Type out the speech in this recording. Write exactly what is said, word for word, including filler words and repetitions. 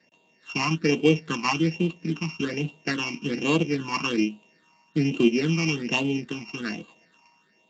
Se han propuesto varias explicaciones para el error del morro D, incluyendo el engaño intencional.